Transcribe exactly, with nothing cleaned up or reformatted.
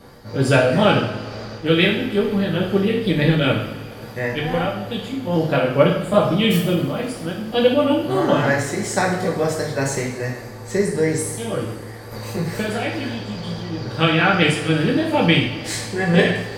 Exato. Olha, eu lembro que eu com o Renan colhi aqui, né, Renan? É. Demorava um tantinho bom, cara. Agora com o Fabinho ajudando mais, né? Não tá demorando não, mano. Mas vocês sabem que eu gosto de ajudar sempre, né? Vocês dois. Eu, apesar de, de, de, de arranhar a minha esposa, né, Fabinho? Uhum. Né?